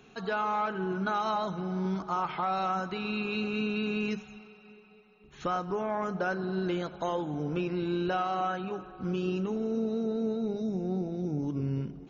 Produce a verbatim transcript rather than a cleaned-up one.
جعلناهم أحاديث فبعدا لقوم لا يؤمنون